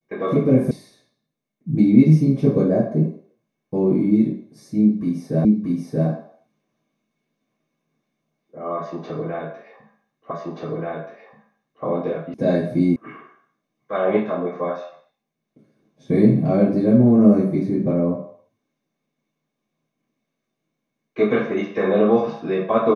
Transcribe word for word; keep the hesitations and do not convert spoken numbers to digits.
¿Te ¿Qué pasa? prefieres? ¿Vivir sin chocolate o vivir sin pizza? Sin pizza. No, sin chocolate. No, sin chocolate. Aguante la pizza. Está difícil. Para mí está muy fácil. Sí, a ver, tiramos uno difícil para vos. ¿Qué preferís tener voz de pato